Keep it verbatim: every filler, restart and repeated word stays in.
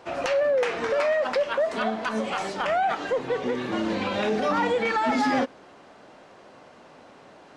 Why did he like that?